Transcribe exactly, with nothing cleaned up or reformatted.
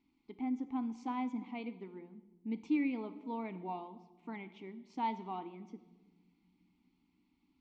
Depends upon the size and height of the room, material of floor and walls, furniture, size of audience,